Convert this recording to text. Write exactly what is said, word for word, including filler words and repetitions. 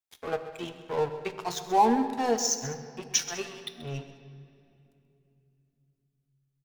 full of people because one person betrayed me.